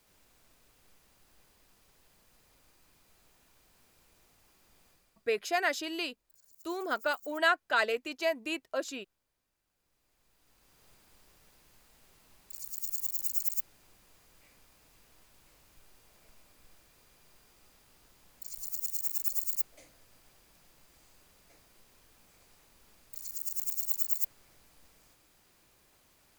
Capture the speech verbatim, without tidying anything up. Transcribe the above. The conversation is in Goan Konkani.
अपेक्षा नाशिल्ली, तूं म्हाका उणाक कालेतीचें दित अशी.